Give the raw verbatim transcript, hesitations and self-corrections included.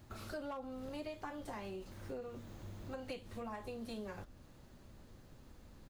คือเราไม่ได้ตั้งใจคือมันติดธุระจริงๆอ่ะ